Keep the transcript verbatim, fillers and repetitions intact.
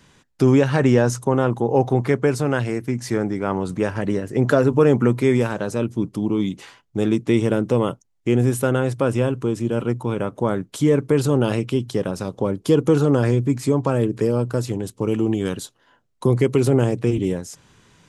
¿Tú viajarías con algo o con qué personaje de ficción, digamos, viajarías? En caso, por ejemplo, que viajaras al futuro y Nelly te dijeran, toma, tienes esta nave espacial, puedes ir a recoger a cualquier personaje que quieras, a cualquier personaje de ficción para irte de vacaciones por el universo. ¿Con qué personaje te irías?